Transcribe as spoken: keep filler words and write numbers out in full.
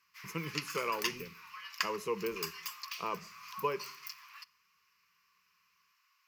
He said all weekend. I was so busy. Uh, but